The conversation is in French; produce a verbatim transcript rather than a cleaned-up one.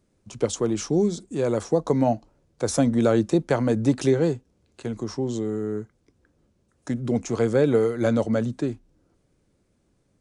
tu perçois les choses et à la fois comment ta singularité permet d'éclairer quelque chose euh, que, dont tu révèles la normalité.